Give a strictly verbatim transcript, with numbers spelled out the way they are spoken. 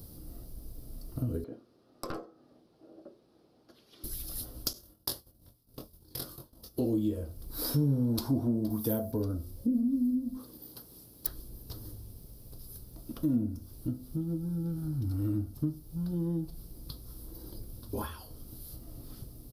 I like it. Oh yeah. Ooh, ooh, ooh, that burn. Mm. Mm-hmm. Wow.